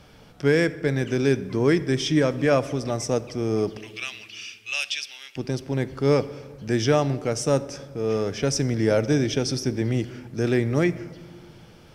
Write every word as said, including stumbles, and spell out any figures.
Pe P N D L doi, deși abia a fost lansat programul, la acest moment putem spune că deja am încasat șase miliarde, de șase sute de mii de lei noi.